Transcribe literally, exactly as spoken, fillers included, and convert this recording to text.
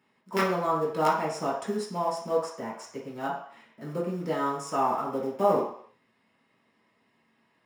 Going along the dock, I saw two small smokestacks sticking up, and looking down saw a little boat.